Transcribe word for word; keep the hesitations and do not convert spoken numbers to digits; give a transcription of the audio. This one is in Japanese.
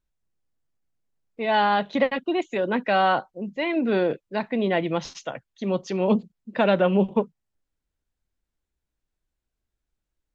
いやー、気楽ですよ。なんか、全部楽になりました。気持ちも、体も。